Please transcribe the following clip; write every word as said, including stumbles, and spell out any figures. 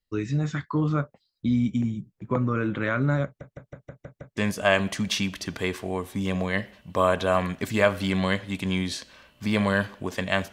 dicen esas cosas y, y, y cuando el real... Since I'm too cheap to pay for VMware, but um, if you have VMware, you can use VMware with an